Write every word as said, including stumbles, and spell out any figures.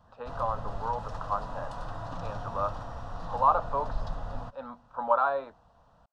take on the world of content, Angela. A lot of folks, and from what I